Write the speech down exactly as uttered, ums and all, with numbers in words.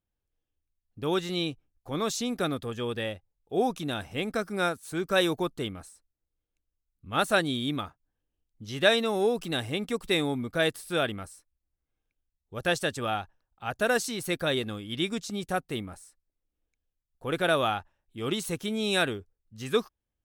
同時にこの進化の途上で大きな変革が数回起こっています。まさに今、時代の大きな変局点を迎えつつあります。私たちは新しい世界への入り口に立っています。これからはより責任ある持続